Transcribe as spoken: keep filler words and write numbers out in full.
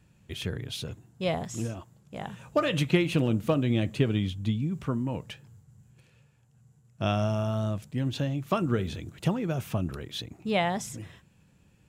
Area said. Yes. Yeah. Yeah. What educational and funding activities do you promote? Uh, you know what I'm saying? Fundraising. Tell me about fundraising. Yes.